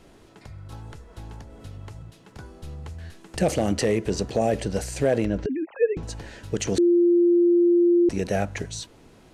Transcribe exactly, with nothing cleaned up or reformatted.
Teflon tape is applied to the threading of the new fittings, which will the adapters.